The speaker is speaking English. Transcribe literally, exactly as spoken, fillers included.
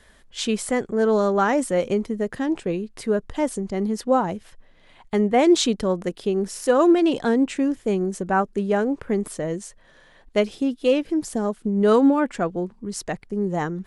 She sent little Eliza into the country to a peasant and his wife, and then she told the king so many untrue things about the young princes that he gave himself no more trouble respecting them.